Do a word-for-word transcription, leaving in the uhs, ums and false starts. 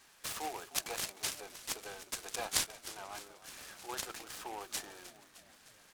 forward to getting to the, to the, to the desk. You know, I'm always looking forward to